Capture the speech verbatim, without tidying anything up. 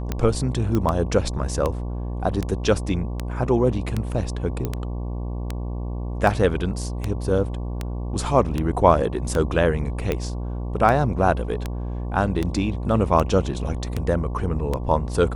the person to whom I addressed myself added that Justine had already confessed her guilt. That evidence, he observed, was hardly required in so glaring a case, but I am glad of it, and indeed none of our judges like to condemn a criminal upon circumstances